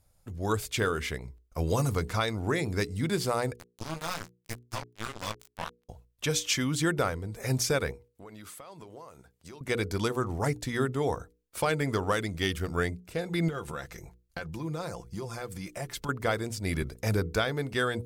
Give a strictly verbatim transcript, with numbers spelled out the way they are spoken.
worth cherishing. A one-of-a-kind ring that you design can help your love sparkle. Just choose your diamond and setting. When you've found the one, you'll get it delivered right to your door. Finding the right engagement ring can be nerve-wracking. At Blue Nile, you'll have the expert guidance needed and a diamond guarantee